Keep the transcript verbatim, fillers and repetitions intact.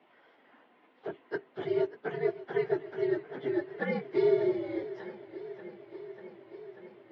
Привет, привет, привет, привет, привет, привет.